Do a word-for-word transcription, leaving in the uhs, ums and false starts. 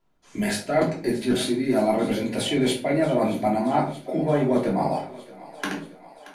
Més tard exerciria la representació d'Espanya davant Panamà, Cuba i Guatemala.